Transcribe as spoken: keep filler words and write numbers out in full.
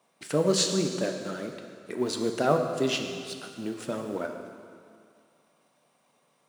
He fell asleep that night. It was without visions of newfound wealth.